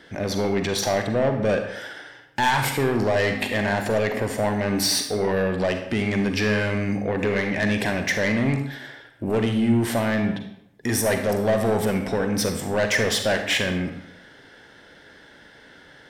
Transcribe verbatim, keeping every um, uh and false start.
as what we just talked about, but after like an athletic performance or like being in the gym or doing any kind of training, what do you find is like the level of importance of retrospection